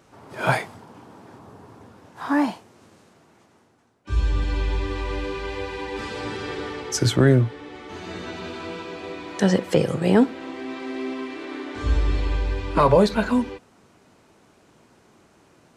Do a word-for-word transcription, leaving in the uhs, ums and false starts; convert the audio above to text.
はいはい。 Is this real? Does it feel real? Our boys back home?